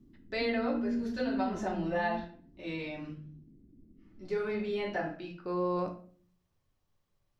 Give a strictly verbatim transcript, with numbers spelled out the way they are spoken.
pero pues justo nos vamos a mudar. Em, yo viví en Tampico